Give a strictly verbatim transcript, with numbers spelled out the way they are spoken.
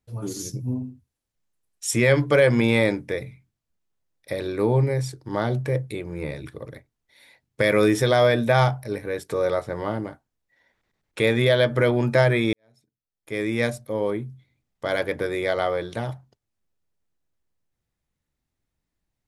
Siempre miente el lunes, martes y miércoles, pero dice la verdad el resto de la semana. ¿Qué día le preguntarías qué día es hoy para que te diga la verdad?